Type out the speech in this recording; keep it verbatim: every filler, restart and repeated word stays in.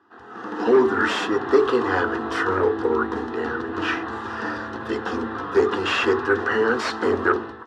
Oh, their shit, they can have internal organ damage. They can, they can shit their pants and their